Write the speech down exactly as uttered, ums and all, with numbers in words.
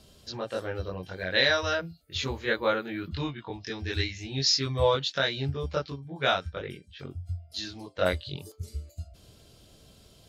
Uma Taverna da Não Tagarela. Deixa eu ver agora no YouTube, como tem um delayzinho, se o meu áudio tá indo ou tá tudo bugado. Pera aí, deixa eu desmutar aqui.